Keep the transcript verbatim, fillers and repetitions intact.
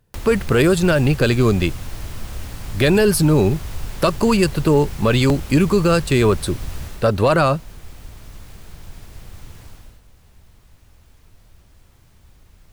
పుప్పెట్ ప్రయోజనాన్ని కలిగి ఉంది. గన్నెల్స్ను తక్కువ ఎత్తుతో మరియు ఇరుకుగా చేయవచ్చు, తద్వారా